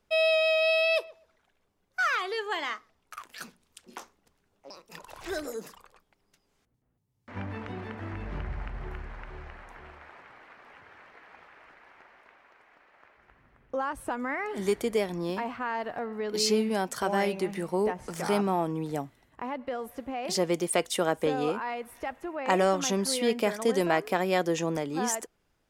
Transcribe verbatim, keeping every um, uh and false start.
Ah, le voilà. L'été dernier, j'ai eu un travail de bureau vraiment ennuyant. J'avais des factures à payer, alors je me suis écartée de ma carrière de journaliste